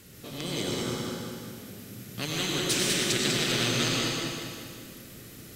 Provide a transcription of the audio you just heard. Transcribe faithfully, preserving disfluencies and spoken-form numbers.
Oh, I'm number two to God.